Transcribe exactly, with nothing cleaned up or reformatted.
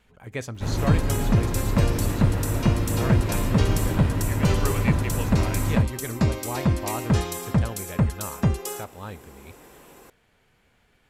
I guess I'm just starting from this place of skepticism. All right, you're going to ruin these people's lives. Yeah, you're going to, like, why are you bothering to tell me that you're not? Stop lying to me.